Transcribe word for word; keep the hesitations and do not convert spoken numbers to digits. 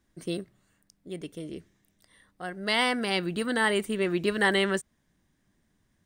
थी। ये देखिए जी, और मैं मैं वीडियो बना रही थी, मैं वीडियो बनाने में